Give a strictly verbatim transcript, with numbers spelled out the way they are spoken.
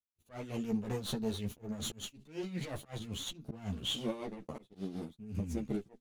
falha a lembrança das informações que tem, já faz uns cinco anos. Já, não passa, uhum. Sempre